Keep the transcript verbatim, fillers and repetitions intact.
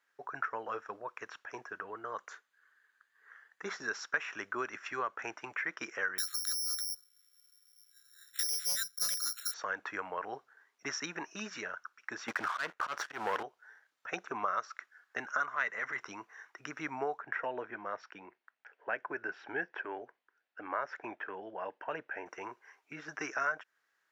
or control over what gets painted or not. This is especially good if you are painting tricky areas of your model. And if you have polygons assigned to your model, it is even easier because you can hide parts of your model, paint your mask, then unhide everything to give you more control of your masking. Like with the smooth tool, the masking tool while poly painting uses the edge